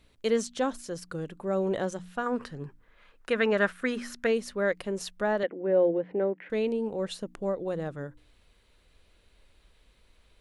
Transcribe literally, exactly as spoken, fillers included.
It is just as good grown as a fountain, giving it a free space where it can spread at will with no training or support whatever.